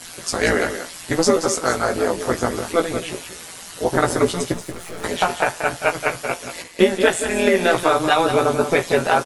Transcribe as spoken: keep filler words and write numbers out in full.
So area. Give us just an idea of, for example, the flooding issue. What kind of solutions can you give the flooding issue? Interestingly enough, um, that was one of the questions.